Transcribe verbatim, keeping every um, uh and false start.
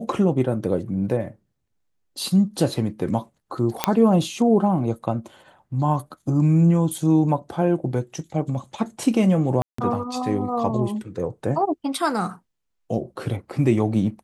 클럽이라는 데가 있는데 진짜 재밌대. 막 그 화려한 쇼랑 약간 막 음료수 막 팔고 맥주 팔고 막 파티 개념으로 하는데 나 진짜 여기 가보고 어, 싶은데 어때? 어, 괜찮아. 어, 그래. 근데 여기